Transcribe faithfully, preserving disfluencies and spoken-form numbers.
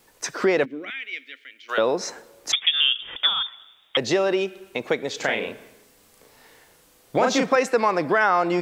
to create a variety of different drills, agility and quickness training. Once you place them on the ground, you